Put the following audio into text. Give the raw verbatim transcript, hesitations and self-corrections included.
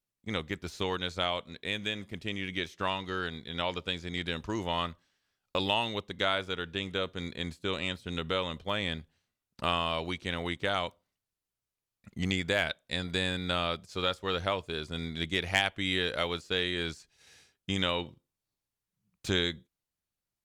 you know, get the soreness out and, and then continue to get stronger and, and all the things they need to improve on, along with the guys that are dinged up and, and still answering the bell and playing uh, week in and week out. You need that. And then, uh, so that's where the health is. And to get happy, I would say, is, you know, to